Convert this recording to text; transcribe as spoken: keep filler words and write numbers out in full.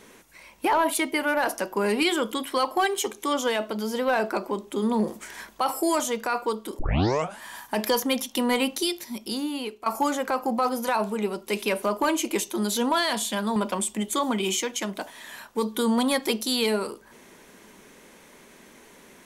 Я вообще первый раз такое вижу. Тут флакончик тоже, я подозреваю, как вот, ну, похожий, как вот от косметики Mary Kit. И похожий, как у Баксдрав были вот такие флакончики, что нажимаешь, и оно там шприцом или еще чем-то. Вот мне такие